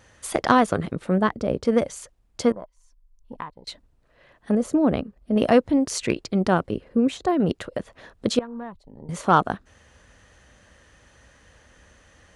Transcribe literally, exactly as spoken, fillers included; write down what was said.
set eyes on him from that day to this, to this, he added. And this morning, in the open street in Derby, whom should I meet with but young Merton and his father?